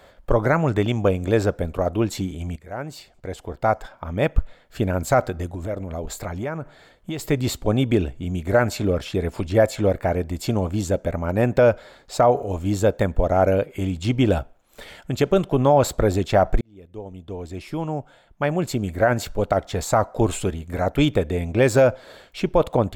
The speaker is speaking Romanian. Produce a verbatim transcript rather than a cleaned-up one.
Programul de limbă engleză pentru adulții imigranți, prescurtat A M E P, finanțat de guvernul australian, este disponibil imigranților și refugiaților care dețin o viză permanentă sau o viză temporară eligibilă. Începând cu nouăsprezece aprilie două mii douăzeci și unu, mai mulți imigranți pot accesa cursuri gratuite de engleză și pot continua